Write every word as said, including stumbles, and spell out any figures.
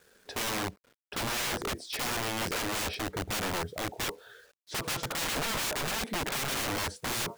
to towards its Chinese and Russian competitors, unquote. So first, a comment, I wonder if you can comment on this. Now,